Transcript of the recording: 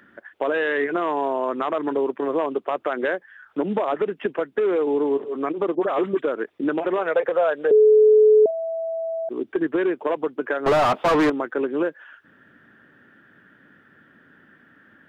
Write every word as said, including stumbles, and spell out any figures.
பழைய இனம் நாடாளுமன்ற உறுப்பினர்லாம் வந்து பார்த்தாங்க. ரொம்ப அதிர்ச்சி பட்டு ஒரு நண்பர் கூட அழுந்துட்டாரு. இந்த மாதிரி எல்லாம் நடக்குதா, இந்த இத்தனை பேர் கொலைப்பட்டிருக்காங்களா அசாவிய மக்களுக்கு